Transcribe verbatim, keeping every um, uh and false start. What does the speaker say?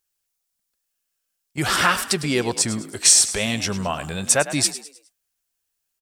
You have to be able to expand your mind. And it's at these